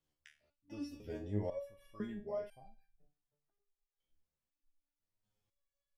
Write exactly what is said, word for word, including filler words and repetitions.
Does the venue offer free Wi-Fi?